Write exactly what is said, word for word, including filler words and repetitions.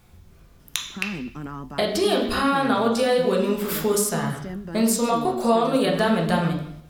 Edi mpa na odi ayi wani mfufuo sa. Enso makokọ no ye dame dame.